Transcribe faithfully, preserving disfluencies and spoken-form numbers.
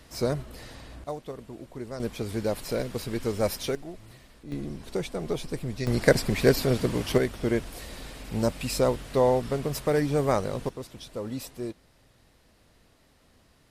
Autor był ukrywany przez wydawcę, bo sobie to zastrzegł i ktoś tam doszedł takim dziennikarskim śledztwem, że to był człowiek, który napisał to będąc sparaliżowany. On po prostu czytał listy.